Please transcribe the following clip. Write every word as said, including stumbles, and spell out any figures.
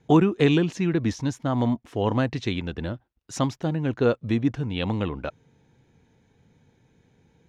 ഒരു എൽഎൽസിയുടെ ബിസിനസ് നാമം ഫോർമാറ്റ് ചെയ്യുന്നതിന് സംസ്ഥാനങ്ങൾക്ക് വിവിധ നിയമങ്ങളുണ്ട്.